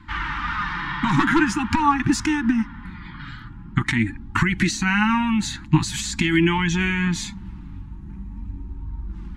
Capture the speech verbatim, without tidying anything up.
Oh my god, it's that pipe, it scared me. Okay, creepy sounds, lots of scary noises.